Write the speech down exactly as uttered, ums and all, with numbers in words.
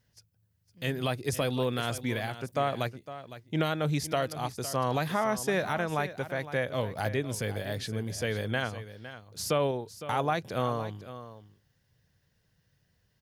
And like it's like Lil Nas be the afterthought. Like, you know, I know he starts off the song. Like how I said, I didn't like the fact that, oh, I didn't say that actually. Let me say that now. So I liked um